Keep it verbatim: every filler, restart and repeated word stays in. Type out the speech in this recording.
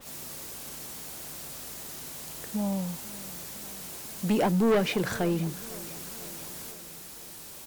כמו ביעבוע של חיים.